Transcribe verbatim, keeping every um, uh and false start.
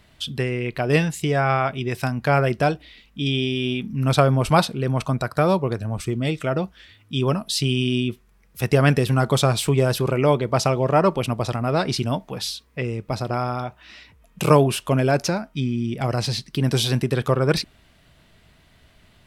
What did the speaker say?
de cadencia y de zancada y tal, y no sabemos más. Le hemos contactado porque tenemos su email, claro, y bueno, si efectivamente es una cosa suya de su reloj que pasa algo raro, pues no pasará nada, y si no, pues eh, pasará Rose con el hacha y habrá quinientos sesenta y tres corredores.